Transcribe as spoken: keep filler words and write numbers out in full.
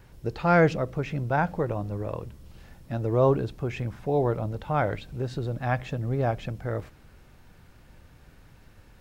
The tires are pushing backward on the road, and the road is pushing forward on the tires. This is an action-reaction pair of